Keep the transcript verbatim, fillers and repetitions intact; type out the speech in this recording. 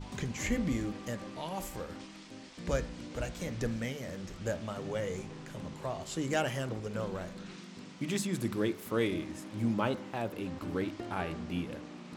contribute and offer, but but I can't demand that my way come across. So you got to handle the no right. You just used a great phrase. You might have a great idea.